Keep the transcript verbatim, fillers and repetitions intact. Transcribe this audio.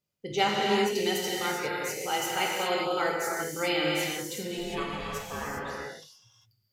The Japanese domestic market supplies high-quality parts and brands for tuning companies' cars.